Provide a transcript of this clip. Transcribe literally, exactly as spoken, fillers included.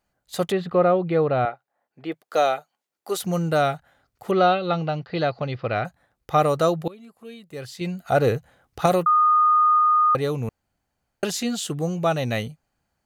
छत्तीसगढ़आव गेवरा, दीपका, कुसमुंडा खुला लांदां खैला खनिफोरा भारतआव बयनिख्रुइ देरसिन आरो भारतनि मादाव देरसिन सुबुं बानायनाय।